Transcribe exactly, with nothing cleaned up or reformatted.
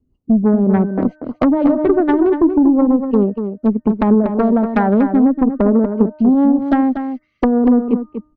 Bueno, pues, o sea, yo personalmente sí digo de que, pues, que está loco de la cabeza, ¿no? Por todo lo que piensa, todo lo que